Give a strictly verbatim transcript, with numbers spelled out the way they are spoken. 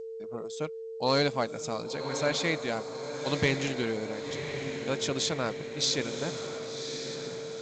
profesör. Ona öyle fayda sağlayacak. Mesela şey diyor abi, onu bencil görüyor öğrenci. Ya da çalışan abi iş yerinde